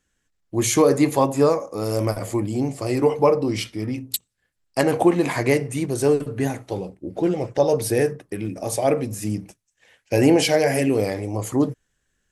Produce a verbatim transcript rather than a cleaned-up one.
والشقق دي فاضيه، آه، مقفولين، فيروح برضو يشتري. انا كل الحاجات دي بزود بيها الطلب، وكل ما الطلب زاد الاسعار بتزيد. فدي مش حاجه حلوه يعني. المفروض